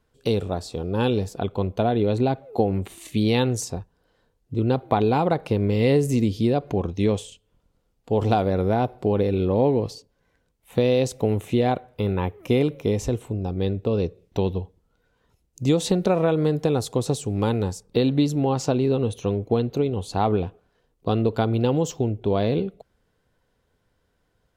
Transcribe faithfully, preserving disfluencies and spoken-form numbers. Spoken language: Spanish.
e irracionales. Al contrario, es la confianza de una palabra que me es dirigida por Dios, por la verdad, por el Logos. Fe es confiar en aquel que es el fundamento de todo. Dios entra realmente en las cosas humanas. Él mismo ha salido a nuestro encuentro y nos habla. Cuando caminamos junto a Él,